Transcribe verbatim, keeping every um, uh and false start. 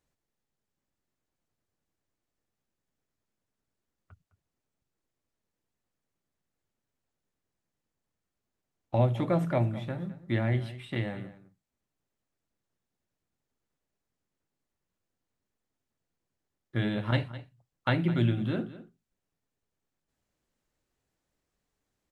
Aa, çok az kalmış ya. Bir ay hiçbir şey yani. Ee, hangi, hangi bölümdü?